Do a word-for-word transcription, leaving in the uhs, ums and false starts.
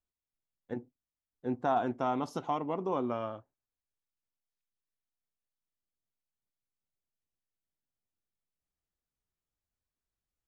انت انت انت نفس الحوار برضو ولا؟